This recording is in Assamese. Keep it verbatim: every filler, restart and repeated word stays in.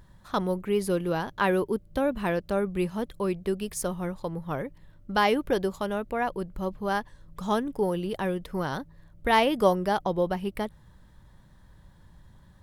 সামগ্ৰী জ্বলোৱা আৰু উত্তৰ ভাৰতৰ বৃহৎ ঔদ্যোগিক চহৰসমূহৰ বায়ু প্ৰদূষণৰ পৰা উদ্ভৱ হোৱা ঘন কুঁৱলী আৰু ধোঁৱা প্ৰায়ে গংগা অৱবাহিকাত